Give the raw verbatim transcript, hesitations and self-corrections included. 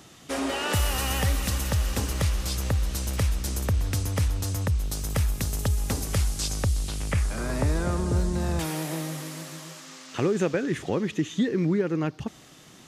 Hallo Isabel, ich freue mich, dich hier im We Are The Night Podcast.